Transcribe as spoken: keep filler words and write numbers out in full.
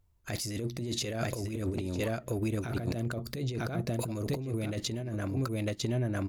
akizire kutegyekera obwire buringwa akatandika kutegyeka omu rukumi rwenda kinaana na